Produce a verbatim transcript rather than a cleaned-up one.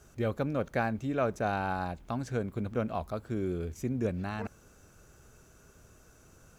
เดี๋ยวกำหนดการที่เราจะต้องเชิญคุณนพดลออกก็คือสิ้นเดือนหน้า